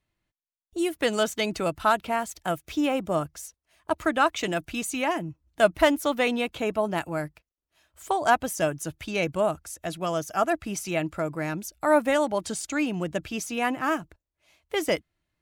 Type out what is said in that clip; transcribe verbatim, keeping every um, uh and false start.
You've been listening to a podcast of P A Books, a production of P C N, the Pennsylvania Cable Network. Full episodes of P A Books, as well as other P C N programs, are available to stream with the P C N app. Visit